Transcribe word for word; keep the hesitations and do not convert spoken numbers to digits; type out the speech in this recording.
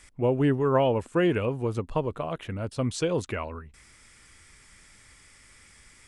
What we were all afraid of was a public auction at some sales gallery.